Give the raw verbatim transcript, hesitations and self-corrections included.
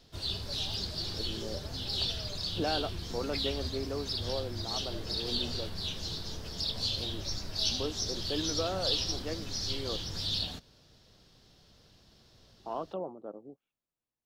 لا لا بقول لك دانيال دي لويس اللي هو اللي عمل ويلي جاك. بص الفيلم بقى اسمه جانج في نيويورك. اه طبعا ما تعرفوش.